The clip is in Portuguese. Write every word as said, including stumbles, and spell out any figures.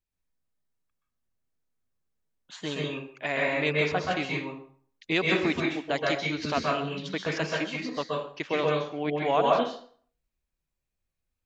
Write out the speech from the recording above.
Sim, sim, é é meio meio cansativo. cansativo. Eu que Eu que fui, fui, tipo, tipo, daqui daqui para os para os Estados Estados Unidos, Unidos foi foi cansativo, cansativo, só só que que foram, foram tipo, tipo, oito oito horas. horas.